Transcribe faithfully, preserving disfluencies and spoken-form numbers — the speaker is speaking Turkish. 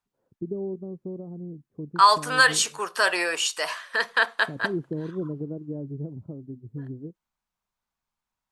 Bir de oradan sonra hani çocuk Altınlar sahibi işi kurtarıyor işte. ya tabii işte orada ne kadar geldiğine bağlı dediğim gibi.